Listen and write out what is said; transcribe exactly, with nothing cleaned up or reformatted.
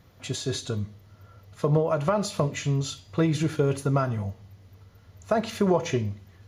system. For more advanced functions, please refer to the manual. Thank you for watching.